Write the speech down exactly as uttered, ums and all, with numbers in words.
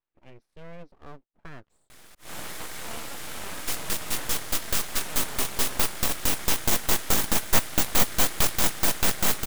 a series of parts.